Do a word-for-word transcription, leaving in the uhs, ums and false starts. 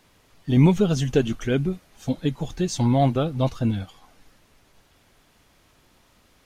Les mauvais résultats du club font écourter son mandat d'entraîneur.